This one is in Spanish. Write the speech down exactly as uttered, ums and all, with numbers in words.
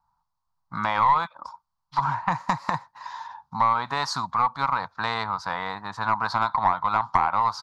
Me voy, me voy de su propio reflejo. O sea, ese nombre suena como algo lamparoso.